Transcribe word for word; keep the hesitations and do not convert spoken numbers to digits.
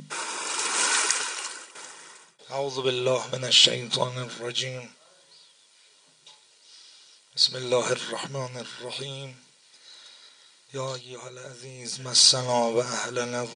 أعوذ بالله من الشيطان الرجيم. بسم الله الرحمن الرحيم. يا أيها العزيز مسنا وأهلنا